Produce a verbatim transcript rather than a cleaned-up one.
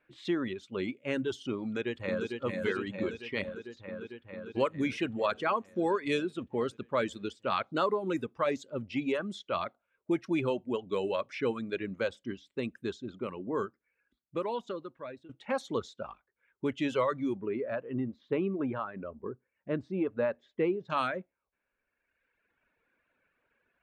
seriously and assume that it has that it a has, very good chance. What we should watch out for is, of course, the price of the stock, not only the price of G M stock, which we hope will go up, showing that investors think this is going to work, but also the price of Tesla stock, which is arguably at an insanely high number, and see if that stays high